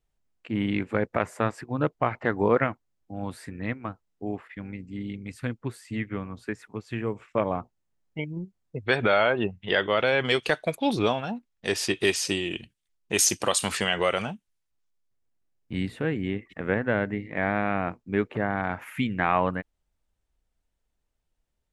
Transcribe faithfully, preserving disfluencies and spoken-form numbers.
que vai passar a segunda parte agora no cinema, o filme de Missão Impossível. Não sei se você já ouviu falar. Sim, é verdade. E agora é meio que a conclusão, né? Esse, esse, esse próximo filme agora, né? Isso aí, é verdade. É a, meio que a final, né?